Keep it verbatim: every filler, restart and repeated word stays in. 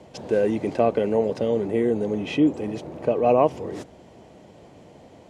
Uh, you can talk in a normal tone in here, and then when you shoot, they just cut right off for you.